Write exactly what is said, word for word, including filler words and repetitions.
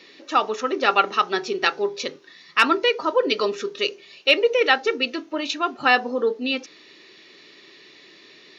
অবসরে যাবার ভাবনা চিন্তা করছেন, এমনটাই খবর নিগম সূত্রে। এমনিতেই রাজ্যে বিদ্যুৎ পরিষেবা ভয়াবহ রূপ নিয়েছে।